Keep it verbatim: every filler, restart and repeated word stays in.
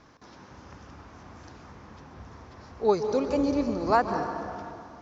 Ой, только не ревнуй, ладно?